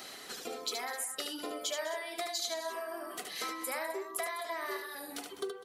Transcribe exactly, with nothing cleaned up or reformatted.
Just enjoy the show. Da, da, da.